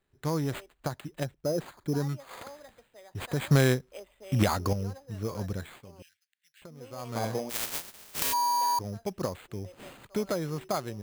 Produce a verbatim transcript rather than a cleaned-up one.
To jest taki F P S, w którym jesteśmy jagą, wyobraź sobie. Przemierzamy jagą po prostu. Tutaj zostawię